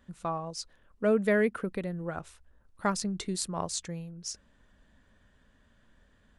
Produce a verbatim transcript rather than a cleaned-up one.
Falls, road very crooked and rough, crossing two small streams.